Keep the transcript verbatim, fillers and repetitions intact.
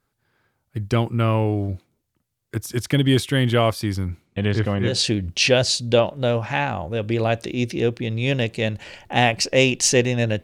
I don't know. It's it's going to be a strange offseason. It is if, going to. Yes, who just don't know how. They'll be like the Ethiopian eunuch in Acts eight, sitting in a